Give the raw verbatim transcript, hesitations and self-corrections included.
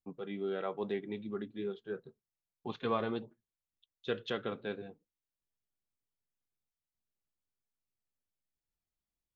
परी वगैरह वो देखने की बड़ी क्यूरियोसिटी रहती है, उसके बारे में चर्चा करते थे।